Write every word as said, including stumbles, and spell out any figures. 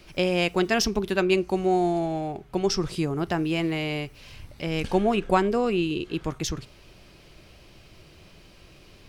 Eh, cuéntanos un poquito también cómo, cómo surgió, ¿no? También eh, eh, cómo y cuándo y, y por qué surgió.